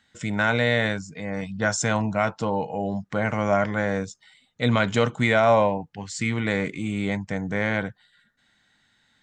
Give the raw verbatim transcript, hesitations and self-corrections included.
finales, eh, ya sea un gato o un perro, darles el mayor cuidado posible y entender